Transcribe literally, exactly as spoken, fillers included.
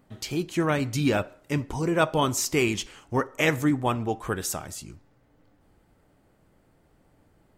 take your idea and put it up on stage where everyone will criticize you.